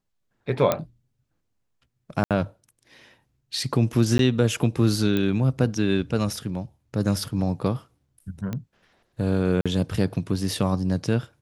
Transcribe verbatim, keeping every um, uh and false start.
Et toi? Ah, j'ai composé, bah je compose euh, moi pas de pas d'instrument, pas d'instrument encore. Mhm. Euh, j'ai appris à composer sur ordinateur.